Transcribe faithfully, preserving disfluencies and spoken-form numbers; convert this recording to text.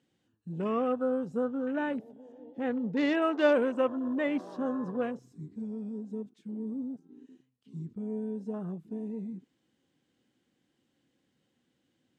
Lovers of life and builders of nations, we're seekers of truth, keepers of faith.